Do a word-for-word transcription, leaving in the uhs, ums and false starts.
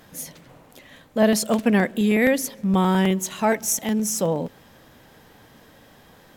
Let us open our ears, minds, hearts, and souls.